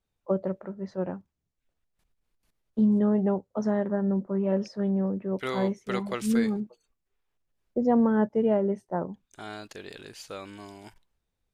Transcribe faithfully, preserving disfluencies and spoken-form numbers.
otra profesora. Y no, no, o sea, de verdad no podía el sueño, yo Pero, pero padecía, ¿cuál fue? no, se llama teoría del Estado. Ah, teoría del Estado, no.